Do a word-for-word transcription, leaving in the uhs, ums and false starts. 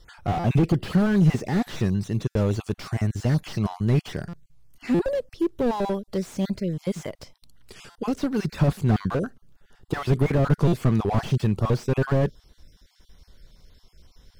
Uh, and they could turn his actions into those of a transactional nature. How many people does Santa visit? Well, that's a really tough number. There was a great article from the Washington Post that I read.